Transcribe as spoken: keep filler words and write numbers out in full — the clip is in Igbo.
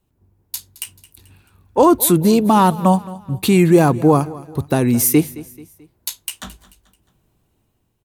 Otu n'ime anọ nke iri abụọ pụtara ise.